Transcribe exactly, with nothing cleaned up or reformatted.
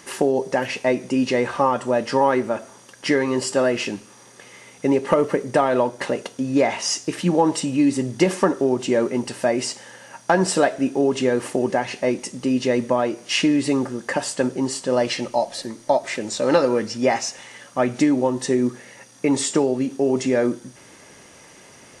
four dash eight D J hardware driver during installation. In the appropriate dialog, click Yes. If you want to use a different audio interface, unselect the Audio four dash eight D J by choosing the custom installation option. option. So in other words, yes, I do want to install the audio